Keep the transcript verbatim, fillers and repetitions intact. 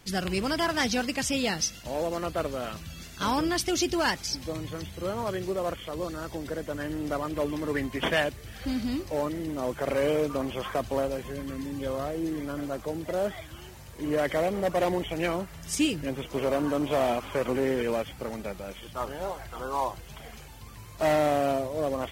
De Rubí, bona tarda, Jordi Casellas. Hola, bona tarda. A on esteu situats? Doncs ens trobem a l'Avinguda Barcelona, concretament davant del número vint-i-set, uh-huh. on el carrer doncs, està ple de gent amunt i avall, anant de compres, i acabem de parar amb un senyor, sí. i ens posarem doncs, a fer-li les preguntetes. Està bé, està bé. Uh, hola, buenas